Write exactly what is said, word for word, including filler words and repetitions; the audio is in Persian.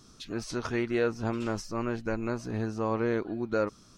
مثل خیلی از همنسلانش در نسل هزاره او در